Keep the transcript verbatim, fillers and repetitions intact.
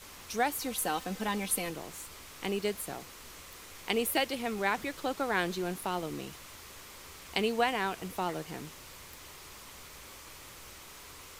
Dress yourself and put on your sandals." And he did so. And he said to him, "Wrap your cloak around you and follow me." And he went out and followed him.